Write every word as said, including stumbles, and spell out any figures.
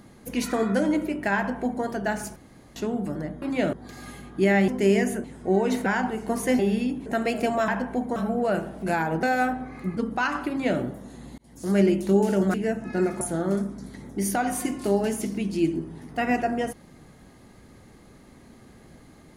que estão danificados por conta das chuvas, né? E aí, certeza, hoje, e com certeza, também tem uma por conta da Rua Galo, do Parque União. Uma eleitora, uma amiga da nação, me solicitou esse pedido. Através da minha